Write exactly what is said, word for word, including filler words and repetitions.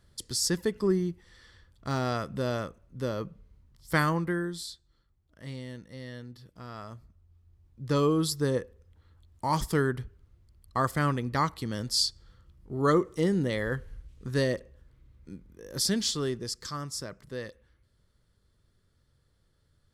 specifically uh, the the founders and and uh, those that authored our founding documents wrote in there that essentially this concept that